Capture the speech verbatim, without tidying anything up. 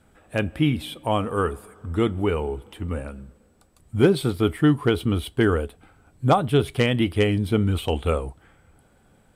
and peace on earth, goodwill to men. This is the true Christmas spirit, not just candy canes and mistletoe.